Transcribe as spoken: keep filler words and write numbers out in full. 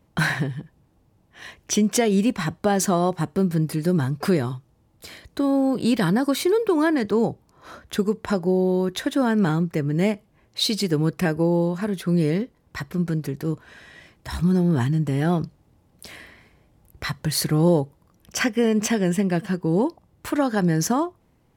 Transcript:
진짜 일이 바빠서 바쁜 분들도 많고요. 또 일 안 하고 쉬는 동안에도 조급하고 초조한 마음 때문에 쉬지도 못하고 하루 종일 바쁜 분들도 너무너무 많은데요. 바쁠수록 차근차근 생각하고 풀어가면서